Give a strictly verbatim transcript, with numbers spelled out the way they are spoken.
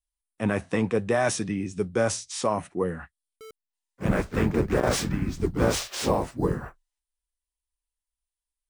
And I think Audacity is the best software. And I think Audacity is the best software.